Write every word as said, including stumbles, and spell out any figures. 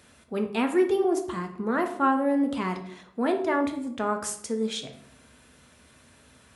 When everything was packed, my father and the cat went down to the docks to the ship.